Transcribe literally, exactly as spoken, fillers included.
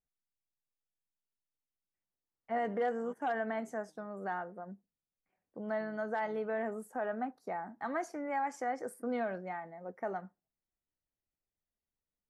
Evet, biraz hızlı söylemeye çalışmamız lazım. Bunların özelliği böyle hızlı söylemek ya. Ama şimdi yavaş yavaş ısınıyoruz yani. Bakalım.